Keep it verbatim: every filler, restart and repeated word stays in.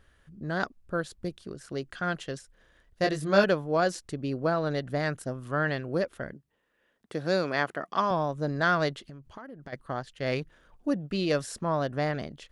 not perspicuously conscious that his motive was to be well in advance of Vernon Whitford, to whom, after all, the knowledge imparted by Crossjay would be of small advantage.